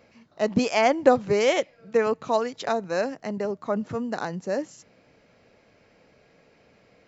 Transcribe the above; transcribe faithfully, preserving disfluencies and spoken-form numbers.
At the end of it they will call each other and they will confirm the answers